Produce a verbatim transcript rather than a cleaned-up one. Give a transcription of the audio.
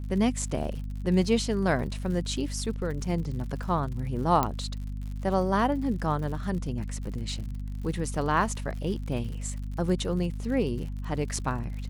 The next day, the magician learned from the chief superintendent of the khan where he lodged that Aladdin had gone on a hunting expedition, which was to last for eight days, of which only three had expired.